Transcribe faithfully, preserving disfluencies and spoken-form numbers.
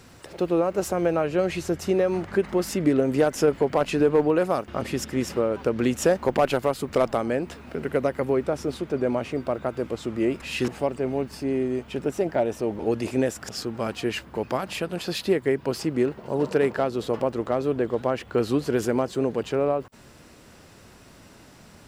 Totodată să amenajăm și să ținem cât posibil în viață copacii de pe bulevard. Am și scris pe tăblițe, copaci aflați sub tratament, pentru că dacă vă uitați sunt sute de mașini parcate pe sub ei și foarte mulți cetățeni care se odihnesc sub acești copaci și atunci să știe că e posibil. Au avut trei cazuri sau patru cazuri de copaci căzuți, rezemați unul pe celălalt.